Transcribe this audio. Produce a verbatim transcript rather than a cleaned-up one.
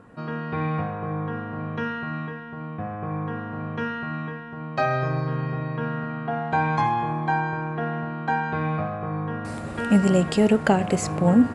ഇതിലേക്ക് ഒരു കാൽ ടീസ്പൂൺ